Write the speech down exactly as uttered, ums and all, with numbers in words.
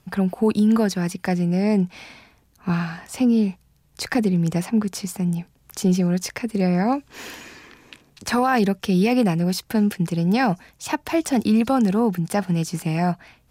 그럼 고인 거죠, 아직까지는. 와, 생일 축하드립니다. 삼구칠사님. 진심으로 축하드려요. 저와 이렇게 이야기 나누고 싶은 분들은요, 샵 팔공공일 번으로 문자 보내주세요.